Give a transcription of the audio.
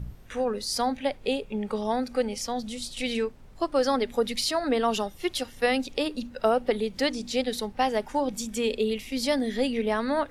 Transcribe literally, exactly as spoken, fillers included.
pour le sample et une grande connaissance du studio. Proposant des productions mélangeant future funk et hip-hop, les deux D J ne sont pas à court d'idées et ils fusionnent régulièrement